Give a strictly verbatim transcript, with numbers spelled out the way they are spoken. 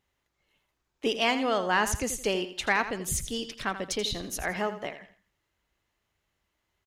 The annual Alaska State Trap and Skeet competitions are held there.